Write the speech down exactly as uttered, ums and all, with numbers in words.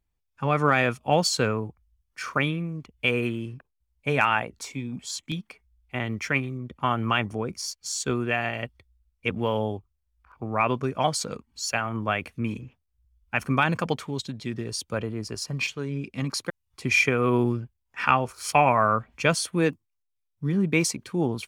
However, I have also trained a AI to speak and trained on my voice so that it will probably also sound like me. I've combined a couple tools to do this, but it is essentially an experiment to show how far, just with really basic tools,